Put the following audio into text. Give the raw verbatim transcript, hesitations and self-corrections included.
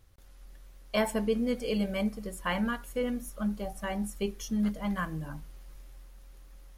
Er verbindet Elemente des Heimatfilms und der Science Fiction miteinander.